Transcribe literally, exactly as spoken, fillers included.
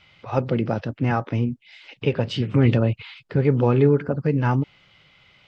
बहुत बड़ी बात है, अपने आप में ही एक अचीवमेंट है भाई, क्योंकि बॉलीवुड का तो भाई नाम